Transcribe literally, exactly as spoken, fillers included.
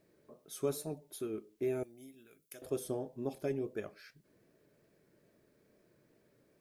soixante et un mille quatre cents Mortagne-au-Perche